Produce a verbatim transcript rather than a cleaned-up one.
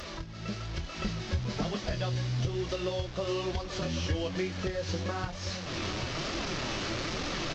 I would head up to the local once I showed me face and mass.